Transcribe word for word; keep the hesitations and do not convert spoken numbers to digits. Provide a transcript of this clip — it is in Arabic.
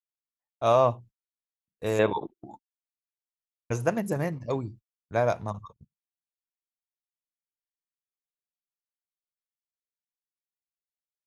آه. آآ و بس ده من زمان أوي. لا، لأ ما